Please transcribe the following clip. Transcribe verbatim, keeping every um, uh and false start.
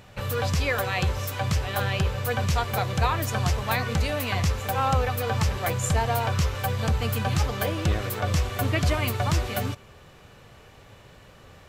First year, and I and I heard them talk about regattas, and I'm like, well, why aren't we doing it? It's like, oh, we don't really have the right setup. And I'm thinking, do you have a lake? Yeah, we have. We've got giant pumpkins.